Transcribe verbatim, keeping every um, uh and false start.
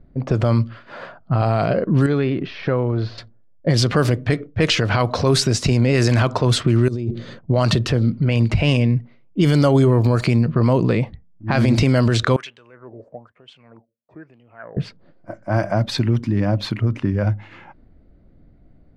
into them uh, really shows, is a perfect pic- picture of how close this team is and how close we really wanted to maintain, even though we were working remotely, mm-hmm. having team members go to deliver the things personally to the new hires. Uh, absolutely, absolutely, yeah.